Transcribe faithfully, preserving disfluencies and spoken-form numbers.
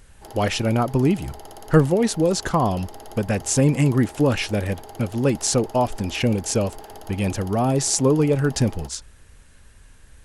Why should I not believe you? Her voice was calm, but that same angry flush that had of late so often shown itself began to rise slowly at her temples.